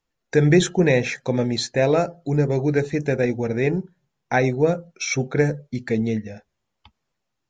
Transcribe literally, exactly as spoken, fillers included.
També es coneix com a mistela una beguda feta d'aiguardent, aigua, sucre i canyella.